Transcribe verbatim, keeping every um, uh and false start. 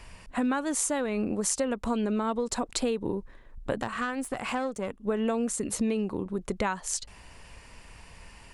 Her mother's sewing was still upon the marble-top table, but the hands that held it were long since mingled with the dust.